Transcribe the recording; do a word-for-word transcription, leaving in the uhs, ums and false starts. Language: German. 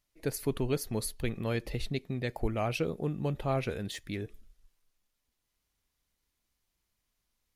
Des Futurismus bringt neue Techniken der Collage und Montage ins Spiel.